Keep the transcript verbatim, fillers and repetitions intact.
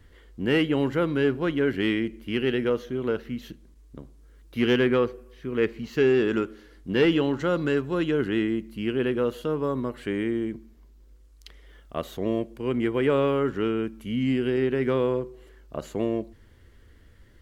N'ayant jamais voyagé, tirer les gars sur la ficelle, non, tirer les gars sur les ficelles, n'ayant jamais voyagé, tirer les gars, ça va marcher. À son premier voyage, tirer les gars, à son